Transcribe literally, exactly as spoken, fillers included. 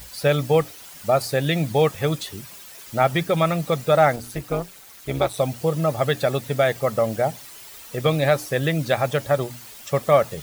Sailboat बा sailing boat हेउछि नाविक मानक द्वारा आंशिक किंबा संपूर्ण भावे चलुथिबा एक डंगा एवं यह सेलिंग जहाज ठारू छोट अटे।